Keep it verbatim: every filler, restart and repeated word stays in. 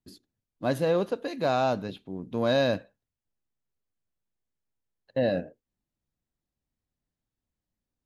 Mas é outra pegada, tipo, não é. É,